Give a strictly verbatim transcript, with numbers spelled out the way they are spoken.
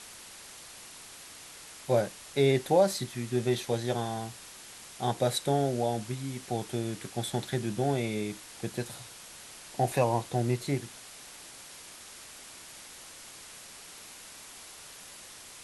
Ouais. Et toi, si tu devais choisir un, un passe-temps ou un hobby pour te, te concentrer dedans et peut-être en faire ton métier.